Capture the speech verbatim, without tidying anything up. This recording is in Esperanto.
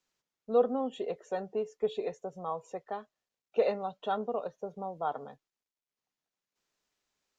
Nur nun ŝi eksentis, ke ŝi estas malseka, ke en la ĉambro estas malvarme.